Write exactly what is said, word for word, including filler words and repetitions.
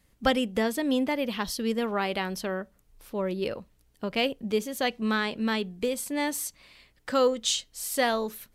but it doesn't mean that it has to be the right answer for you. Okay? This is like my my business coach self